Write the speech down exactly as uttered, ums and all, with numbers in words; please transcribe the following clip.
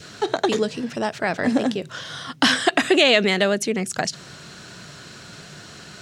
Be looking for that forever. Thank you. Okay, Amanda, what's your next question?